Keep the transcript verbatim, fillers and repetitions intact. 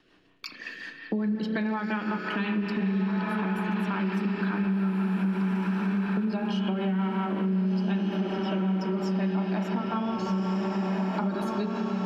Und ich bin aber gerade noch Kleinunternehmer, das heißt, ich zahle so keine Umsatzsteuer und Rentenversicherung und sowas fällt auch erstmal raus. Aber das wird